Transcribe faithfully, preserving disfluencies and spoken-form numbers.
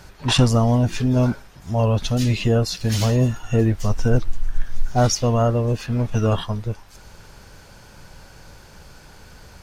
بیش از زمان فیلم ماراتن یکی از فیلمهای هری پاتر هست و به علاوه فیلم پدرخوانده